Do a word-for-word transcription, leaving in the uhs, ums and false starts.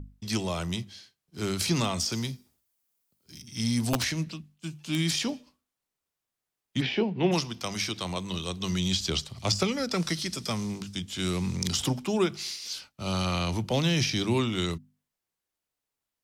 делами, э, финансами. И, в общем-то, и все. И все. Ну, может быть, там еще там одно, одно министерство. Остальное там какие-то там, так сказать, структуры, э, выполняющие роль